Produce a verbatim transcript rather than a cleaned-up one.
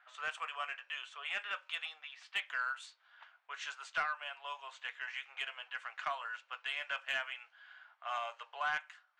So that's what he wanted to do. So he ended up getting the stickers, which is the Starman logo stickers. You can get them in different colors, but they end up having uh, the black